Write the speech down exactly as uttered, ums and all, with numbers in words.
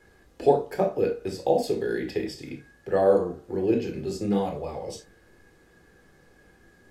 Pork cutlet is also very tasty, but our religion does not allow us